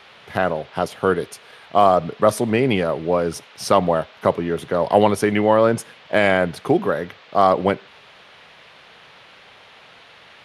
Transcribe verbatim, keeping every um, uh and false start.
panel has heard it. Um, WrestleMania was somewhere a couple years ago. I want to say New Orleans, and Cool Greg uh, went